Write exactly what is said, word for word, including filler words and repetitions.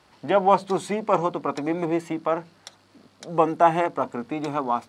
जब वस्तु सी पर हो तो प्रतिबिंब भी सी पर बनता है, प्रकृति जो है वास्तव